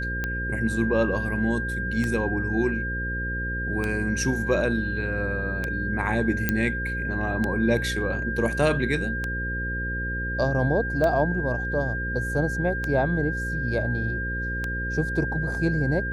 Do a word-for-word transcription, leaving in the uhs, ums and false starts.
نروح نزور بقى الأهرامات في الجيزة وأبو الهول، ونشوف بقى ال- المعابد هناك. أنا ما ما أقولكش بقى، أنت روحتها قبل كده؟ اهرامات لا عمري ما رحتها، بس انا سمعت يا عم نفسي يعني. شفت ركوب الخيل هناك